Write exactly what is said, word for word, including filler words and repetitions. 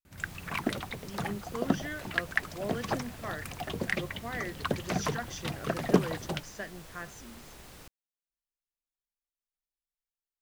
The enclosure of Wollaton Park required the destruction of the village of Sutton Passeys.